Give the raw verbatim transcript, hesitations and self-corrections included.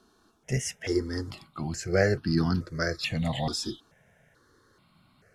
This payment goes well beyond my generosity.